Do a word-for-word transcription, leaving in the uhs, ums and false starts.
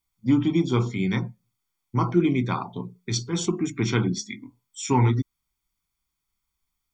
di utilizzo affine, ma più limitato e spesso più specialistico. Sono i